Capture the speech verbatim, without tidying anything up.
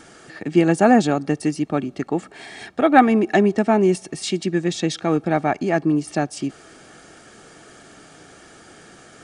Wiele zależy od decyzji polityków. Program emitowany jest z siedziby Wyższej Szkoły Prawa i Administracji